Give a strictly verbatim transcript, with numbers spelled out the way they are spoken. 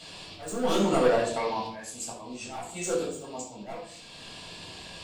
Mas um ano, na verdade, estava uma peça em salão de teatro, fiz a transformação dela.